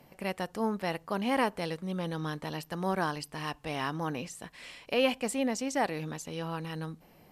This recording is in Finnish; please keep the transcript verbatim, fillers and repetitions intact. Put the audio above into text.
Greta Thunberg on herätellyt nimenomaan tällaista moraalista häpeää monissa. Ei ehkä siinä sisäryhmässä, johon hän on